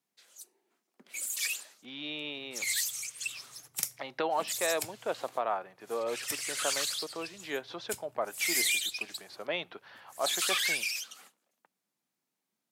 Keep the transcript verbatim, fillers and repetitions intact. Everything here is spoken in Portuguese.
E... Então, acho que é muito essa parada, entendeu? É o tipo de pensamento que eu tô hoje em dia. Se você compartilha esse tipo de pensamento, acho que assim...